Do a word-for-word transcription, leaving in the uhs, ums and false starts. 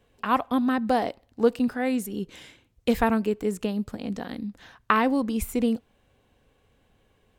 out on my butt looking crazy if I don't get this game plan done. I will be sitting